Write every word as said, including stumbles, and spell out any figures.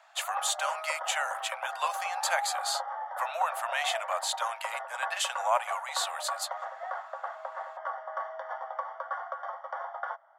It's from Stonegate Church in Midlothian, Texas. For more information about Stonegate and additional audio resources,